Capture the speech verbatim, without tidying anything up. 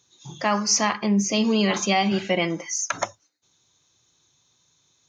causa en seis universidades diferentes.